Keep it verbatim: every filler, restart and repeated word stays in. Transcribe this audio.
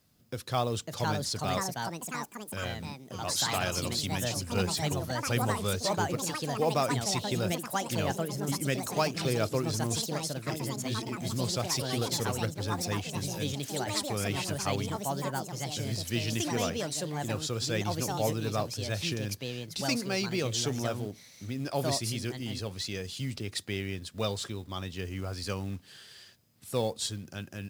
Of Carlo's of comments Carlo's about, comments about, comments about, um, um, about style, and obviously you mentioned vertical, play more vertical. What about in particular? What about in particular? You made it quite clear. I thought it was the most. You made it quite clear. I thought it was the most articulate sort of representation. It was the most articulate sort of representation and vision, if you like, explanation of how he's not bothered about possession. His vision, if you like, you know, sort of saying he's not bothered about possession. Do you think maybe on some level? I mean, obviously he's he's obviously a hugely experienced, well-skilled manager who has his own thoughts and, and, and,